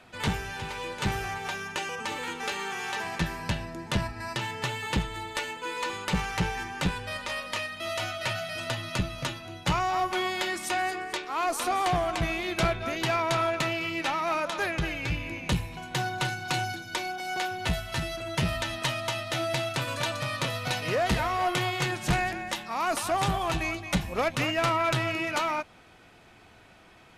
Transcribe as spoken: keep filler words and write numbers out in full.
रटियाड़ी रात